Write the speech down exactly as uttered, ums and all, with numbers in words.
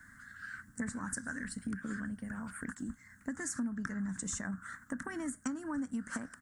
There's lots of others if you really want to get all freaky, but this one will be good enough to show. The point is, anyone that you pick